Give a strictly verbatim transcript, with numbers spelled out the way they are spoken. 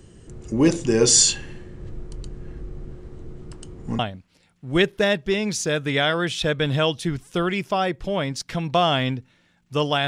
with this. With that being said, the Irish have been held to thirty-five points combined the last